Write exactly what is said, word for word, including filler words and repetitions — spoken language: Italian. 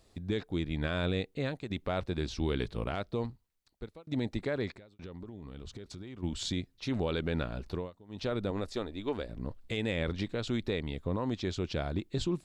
del Quirinale e anche di parte del suo elettorato? Per far dimenticare il caso Gianbruno e lo scherzo dei russi ci vuole ben altro, a cominciare da un'azione di governo energica sui temi economici e sociali e sul